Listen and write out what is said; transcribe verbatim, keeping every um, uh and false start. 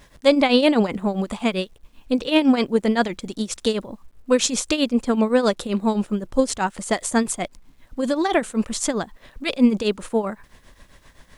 Then Diana went home with a headache, and Anne went with another to the East Gable, where she stayed until Marilla came home from the post office at sunset, with a letter from Priscilla, written the day before.